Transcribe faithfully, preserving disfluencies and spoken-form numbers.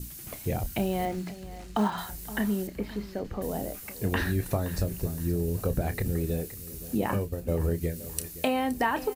Yeah. And, oh, I mean, it's just so poetic. And when you find something, you'll go back and read it yeah. over and over again. And that's what